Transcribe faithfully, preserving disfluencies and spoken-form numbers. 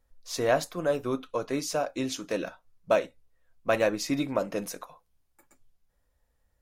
Zehaztu nahi dut Oteiza hil zutela, bai, baina bizirik mantentzeko.